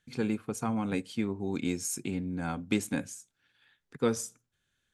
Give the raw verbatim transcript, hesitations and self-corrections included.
particularly for someone like you who is in uh, business, because